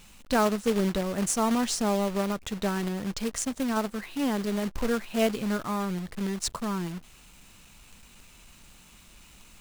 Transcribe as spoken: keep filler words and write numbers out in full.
out of the window and saw Marcella run up to Dinah and take something out of her hand and then put her head in her arm and commence crying.